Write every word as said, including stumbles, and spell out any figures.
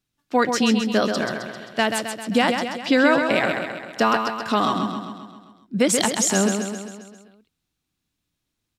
fourteen filter. That's get puro air dot com. This episode